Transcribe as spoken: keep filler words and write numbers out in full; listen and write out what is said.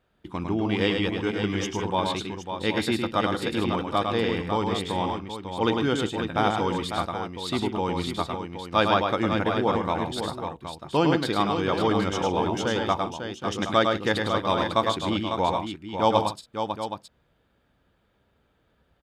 Kun duuni ei vie työttömyysturvaasi, eikä siitä tarvitse ilmoittaa T E-toimistoon, oli työ sitten päätoimista, sivutoimista tai vaikka ympäri vuorokautista. Toimeksiantoja voi myös olla useita, jos ne kaikki kestävät alle kaksi viikkoa ja ovat